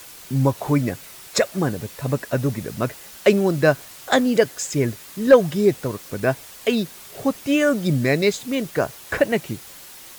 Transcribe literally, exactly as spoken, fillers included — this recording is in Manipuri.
ꯃꯈꯣꯏꯅ ꯆꯞ ꯃꯥꯟꯅꯕ ꯊꯕꯛ ꯑꯗꯨꯒꯤꯗꯃꯛ ꯑꯩꯉꯣꯟꯗ ꯑꯅꯤꯔꯛ ꯁꯦꯜ ꯂꯧꯒꯦ ꯇꯧꯔꯛꯄꯗ ꯑꯩ ꯍꯣꯇꯦꯜꯒꯤ ꯃꯦꯅꯦꯖꯃꯦꯟꯠꯀ ꯈꯠꯅꯈꯤ꯫